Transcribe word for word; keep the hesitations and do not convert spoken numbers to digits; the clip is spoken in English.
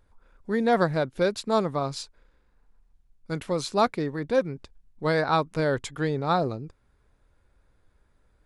We never had fits, none of us. And 'twas lucky we didn't, way out there to Green Island.